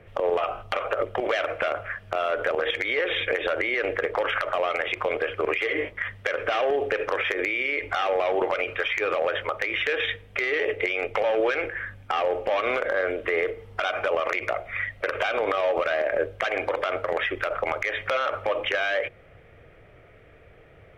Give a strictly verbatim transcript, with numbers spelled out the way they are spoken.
la part coberta eh, de les vies, és a dir, entre Corts Catalanes i Condes d'Urgell, per tal de procedir a la urbanització de les mateixes, que inclouen el pont de Prat de la Riba. Per tant, una obra tan important per la ciutat com aquesta pot ja